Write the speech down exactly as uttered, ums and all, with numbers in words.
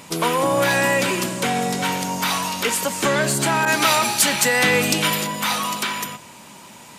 Oh wait, it's the first time of today.